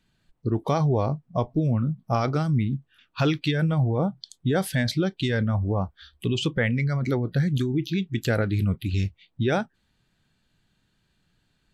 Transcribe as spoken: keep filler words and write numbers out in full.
रुका हुआ, अपूर्ण, आगामी, हल किया न हुआ या फैसला किया न हुआ। तो दोस्तों पेंडिंग का मतलब होता है जो भी चीज़ विचाराधीन होती है या